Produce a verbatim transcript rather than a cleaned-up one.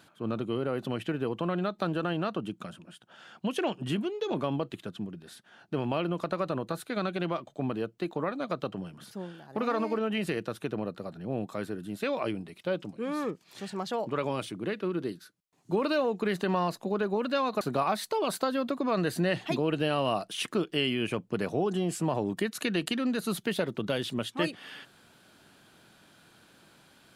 そんな時俺らはいつも一人で大人になったんじゃないなと実感しました。もちろん自分でも頑張ってきたつもりです。でも周りの方々の助けがなければここまでやってこられなかったと思います。これから残りの人生助けてもらった方に恩を返せる人生を歩んでいきたいと思います、うん、そうしましょう。ドラゴンアッシュグレートフルデイズゴールデンをお送りしてます。ここでゴールデンアワーですが、明日はスタジオ特番ですね、はい、ゴールデンアワー祝 エーユー ショップで法人スマホ受付できるんですスペシャルと題しまして、はい、